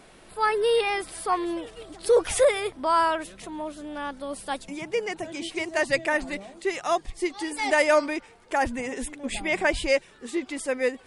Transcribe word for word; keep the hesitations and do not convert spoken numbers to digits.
Fajnie jest, są cuksy, barszcz można dostać. Jedyne takie święta, że każdy, czy obcy, czy znajomy, każdy uśmiecha się, życzy sobie